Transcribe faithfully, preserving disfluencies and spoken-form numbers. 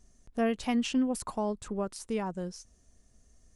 Their attention was called towards the others.